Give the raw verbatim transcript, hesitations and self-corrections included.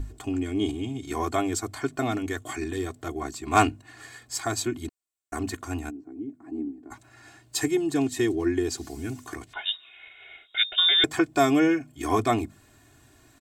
대통령이 여당에서 탈당하는 게 관례였다고 하지만 사실 이 바람직한 현상이 아닙니다. 책임 정치의 원리에서 보면 그렇죠. 탈당을 여당이